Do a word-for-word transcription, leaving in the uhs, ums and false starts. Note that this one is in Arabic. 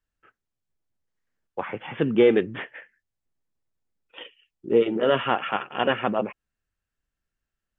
وهيتحسب جامد. لان انا ح... ح... انا هبقى